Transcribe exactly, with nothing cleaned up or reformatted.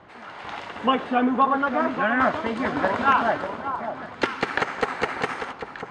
Mike, should I move up on that guy? No, no, no, stay here. We gotta keep it right.